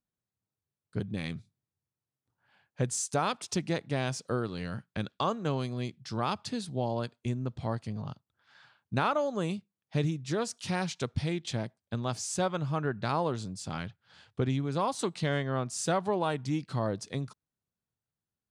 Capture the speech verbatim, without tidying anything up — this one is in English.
good name, had stopped to get gas earlier and unknowingly dropped his wallet in the parking lot. Not only had he just cashed a paycheck and left seven hundred dollars inside, but he was also carrying around several I D cards, including